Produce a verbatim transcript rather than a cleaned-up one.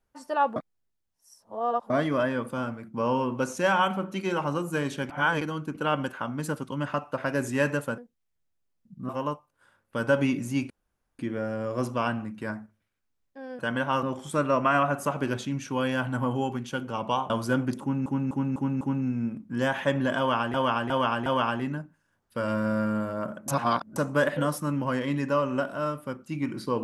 ينفعش تلعب وخلاص. هو خلاص. ايوه ايوه فاهمك، ما هو بس هي عارفه بتيجي لحظات زي شجعانه كده وانت بتلعب متحمسه، فتقومي حاطه حاجه زياده فغلط، فده بيأذيك، يبقى غصب عنك يعني مم. تعملي حاجه. خصوصا لو معايا واحد صاحبي غشيم شويه، احنا وهو بنشجع بعض، اوزان بتكون كون كون كون كون لا حمل قوي علي قوي علي قوي علي قوي علينا. ف صح حسب بقى احنا اصلا مهيئين لده ولا لا، فبتيجي الاصابه.